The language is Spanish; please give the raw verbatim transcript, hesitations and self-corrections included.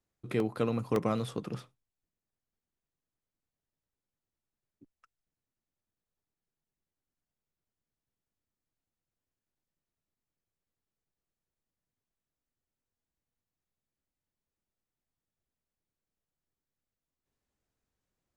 que busca lo mejor para nosotros.